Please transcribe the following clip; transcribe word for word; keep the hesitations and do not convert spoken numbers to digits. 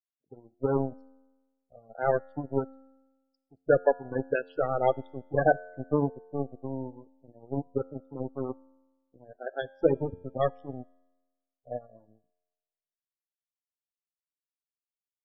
can raise uh, Alex Hubert to step up and make that shot. Obviously, Jack continues to prove to be an elite difference maker. And I, I'd say his production um,